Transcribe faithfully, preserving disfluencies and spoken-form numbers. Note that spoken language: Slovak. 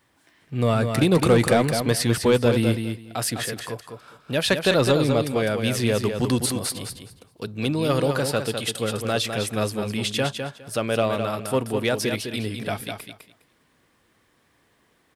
No a k rinokrojkám sme si už povedali asi všetko. Mňa však teraz zaujíma tvoja vízia do budúcnosti. Od minulého roka sa totiž tvoja značka s názvom Líšťa zamerala na tvorbu viacerých iných grafík.